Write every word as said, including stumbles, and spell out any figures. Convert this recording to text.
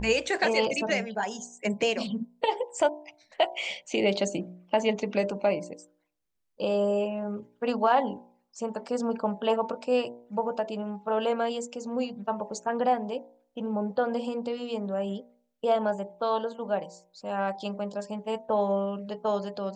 De hecho, es casi el Eh, triple de son, mi país entero. son- sí, de hecho sí, casi el triple de tu países. Eh, pero igual, siento que es muy complejo porque Bogotá tiene un problema y es que es muy, tampoco es tan grande, tiene un montón de gente viviendo ahí y además de todos los lugares. O sea, aquí encuentras gente de todo, de todos, de todos.